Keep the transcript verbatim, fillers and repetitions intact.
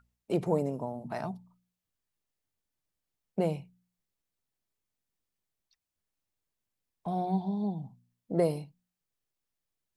보이는 건가요? 네. 어, 네.